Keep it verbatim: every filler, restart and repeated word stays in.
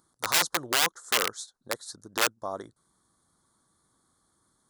The husband walked first, next to the dead body.